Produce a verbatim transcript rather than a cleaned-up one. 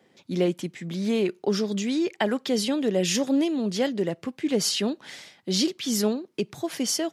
Il a été publié aujourd'hui à l'occasion de la Journée mondiale de la population. Gilles Pizon est professeur